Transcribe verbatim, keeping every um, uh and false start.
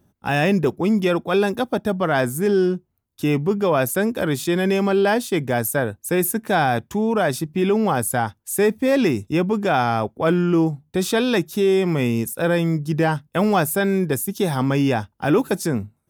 a yayin da ƙungiyar ƙwallon ƙafa ta Brazil ke buga wasan ƙarshe na neman lashe gasar sai suka tura shi filin wasa, sai Pele ya buga ƙwallo ta shallake mai tsaron gida ‘yan wasan da suke hamayya. A lokacin